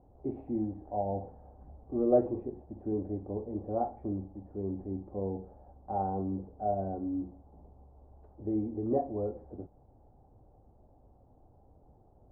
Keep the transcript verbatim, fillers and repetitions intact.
issues of relationships between people, interactions between people, and um, the, the networks that are